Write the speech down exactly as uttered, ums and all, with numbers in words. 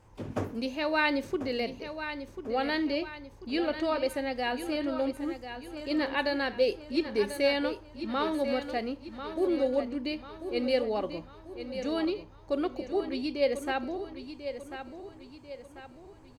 ndi hewani fudde ledde wonande yillotoɓe Sénégal seeno non fu ina adana ɓe yidde seeno mawgo Mauritanie ɓurgo woddude e nder worgo joni ko nokku ɓurɗo yiɗede sabbo